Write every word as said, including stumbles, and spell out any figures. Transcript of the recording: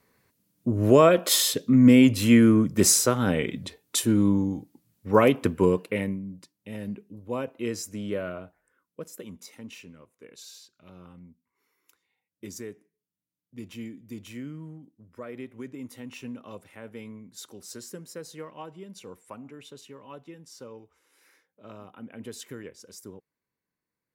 What made you decide to write the book, and and what is the uh, what's the intention of this? Um, is it did you did you write it with the intention of having school systems as your audience or funders as your audience? So uh, I'm I'm just curious as to.